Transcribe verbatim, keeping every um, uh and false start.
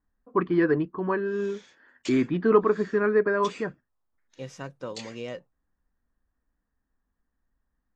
porque ya tenéis como el eh, título profesional de pedagogía. Exacto, como que ya